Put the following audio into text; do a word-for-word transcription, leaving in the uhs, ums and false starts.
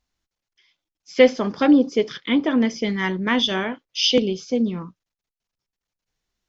C'est son premier titre international majeur chez les seniors.